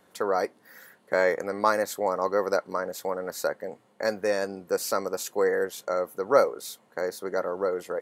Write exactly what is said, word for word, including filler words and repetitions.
to right. Okay, and then minus one. I'll go over that minus one in a second. And then the sum of the squares of the rows. Okay, so we got our rows right